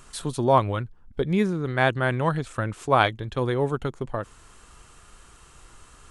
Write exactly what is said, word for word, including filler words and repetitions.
This was a long one, but neither the madman nor his friend flagged until they overtook the party.